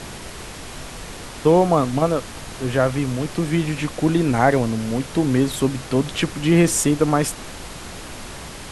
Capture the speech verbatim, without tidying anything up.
Tô, mano, mano, eu já vi muito vídeo de culinária, mano, muito mesmo, sobre todo tipo de receita, mas